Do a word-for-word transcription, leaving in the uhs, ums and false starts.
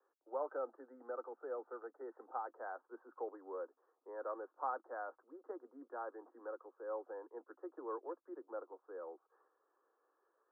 Welcome to the Medical Sales Certification Podcast. This is Colby Wood, and on this podcast, we take a deep dive into medical sales and, in particular, orthopedic medical sales.